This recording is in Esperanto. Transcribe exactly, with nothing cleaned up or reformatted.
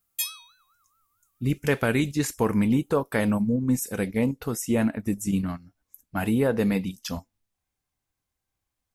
Li prepariĝis por milito kaj nomumis regento sian edzinon, Maria de Mediĉo.